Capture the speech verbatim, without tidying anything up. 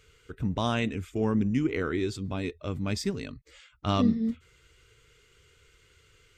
combine and form new areas of my of mycelium. Um, mm-hmm.